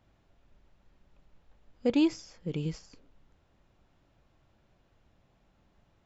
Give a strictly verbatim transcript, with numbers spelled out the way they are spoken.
рис рис